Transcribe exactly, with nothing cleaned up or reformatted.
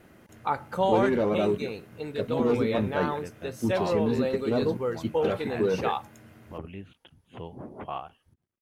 A card hanging in the doorway announced that several languages were spoken in the shop. Published so far.